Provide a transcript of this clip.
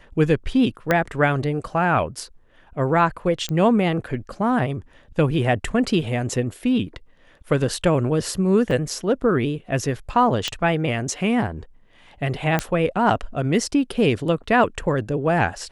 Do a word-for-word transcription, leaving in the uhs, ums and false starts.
with a peak wrapped round in clouds, a rock which no man could climb, though he had twenty hands and feet, for the stone was smooth and slippery as if polished by man's hand, and halfway up a misty cave looked out toward the west.